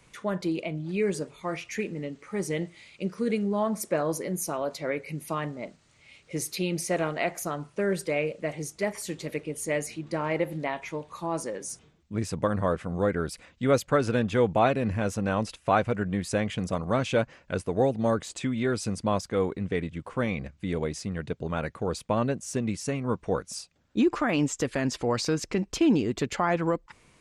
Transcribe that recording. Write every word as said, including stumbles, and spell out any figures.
twenty and years of harsh treatment in prison, including long spells in solitary confinement. His team said on X on Thursday that his death certificate says he died of natural causes. Lisa Bernhardt from Reuters. U S President Joe Biden has announced five hundred new sanctions on Russia as the world marks two years since Moscow invaded Ukraine. V O A senior diplomatic correspondent Cindy Sain reports. Ukraine's defense forces continue to try to repel